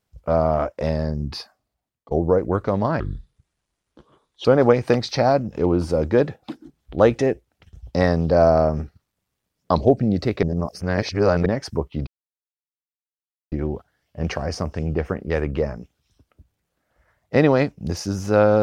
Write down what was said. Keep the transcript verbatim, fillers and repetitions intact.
uh, and go write work on mine. So anyway, thanks, Chad. It was uh, good. Liked it. And um, I'm hoping you take it in the next book you do and try something different yet again. Anyway, this is... Uh,